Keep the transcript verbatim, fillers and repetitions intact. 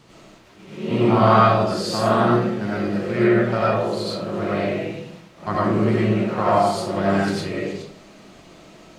Meanwhile, the sun and the clear petals of the ray are moving across the landscape.